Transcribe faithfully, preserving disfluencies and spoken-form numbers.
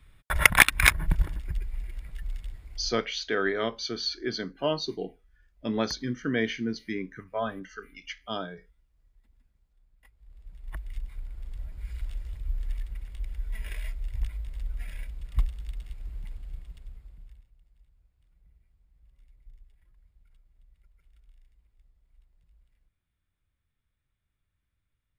Such stereopsis is impossible unless information is being combined from each eye.